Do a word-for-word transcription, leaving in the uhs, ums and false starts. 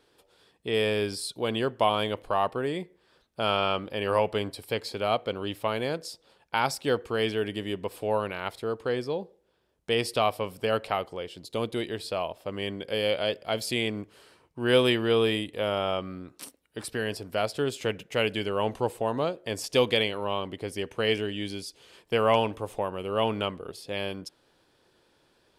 is when you're buying a property um, and you're hoping to fix it up and refinance, ask your appraiser to give you a before and after appraisal based off of their calculations. Don't do it yourself. I mean, I, I, I've seen really, really um, experienced investors try to, try to do their own pro forma and still getting it wrong because the appraiser uses their own pro forma, their own numbers. And